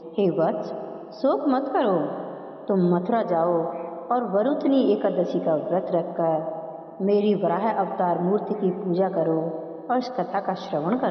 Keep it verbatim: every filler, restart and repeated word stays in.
हे वत्स, शोक मत करो, तुम मथुरा जाओ और वरुथनी एकादशी का व्रत रखकर मेरी वराह अवतार मूर्ति की पूजा करो और इस कथा का श्रवण करो।